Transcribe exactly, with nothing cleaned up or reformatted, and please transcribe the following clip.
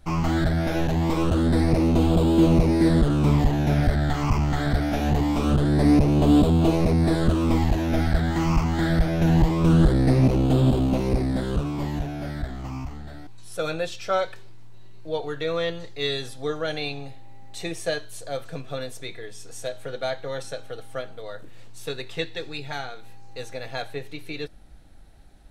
So in this truck, what we're doing is we're running two sets of component speakers, a set for the back door, a set for the front door. So the kit that we have is going to have fifty feet of